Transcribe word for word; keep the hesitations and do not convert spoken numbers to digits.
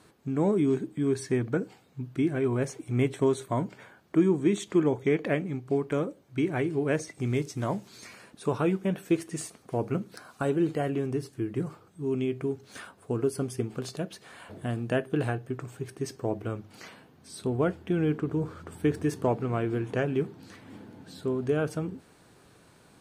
No usable BIOS image was found. Do you wish to locate and import a BIOS image now? So how you can fix this problem, I will tell you in this video. You need to follow some simple steps and that will help you to fix this problem. So what you need to do to fix this problem, I will tell you. So there are some